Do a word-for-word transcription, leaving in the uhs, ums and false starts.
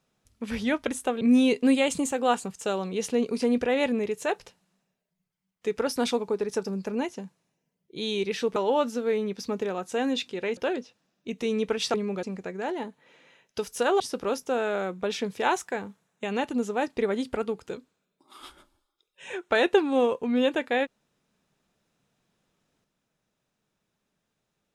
В ее представлении... Ну, я с ней согласна в целом. Если у тебя непроверенный рецепт, ты просто нашел какой-то рецепт в интернете и решил про отзывы, не посмотрел оценочки, рейтинг, и ты не прочитал ему гатинг и так далее, то в целом это просто большим фиаско, и она это называет переводить продукты. Поэтому у меня такая...